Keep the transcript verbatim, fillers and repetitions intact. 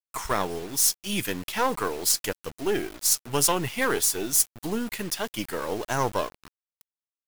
Crowell's Even Cowgirls Get the Blues was on Harris's Blue Kentucky Girl album.